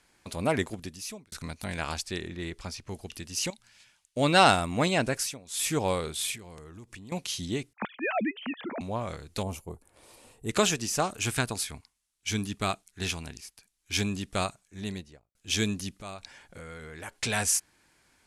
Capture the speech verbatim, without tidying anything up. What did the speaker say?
quand on a les groupes d'édition, parce que maintenant il a racheté les principaux groupes d'édition, on a un moyen d'action sur, euh, sur euh, l'opinion qui est, pour moi, euh, dangereux. Et quand je dis ça, je fais attention. Je ne dis pas les journalistes, je ne dis pas les médias, je ne dis pas euh, la classe